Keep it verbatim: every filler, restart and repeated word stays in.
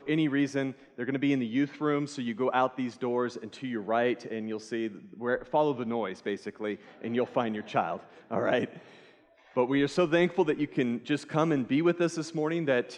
any reason, they're going to be in the youth room, so you go out these doors and to your right, and you'll see, where follow the noise, basically, and you'll find your child, all right? But we are so thankful that you can just come and be with us this morning, that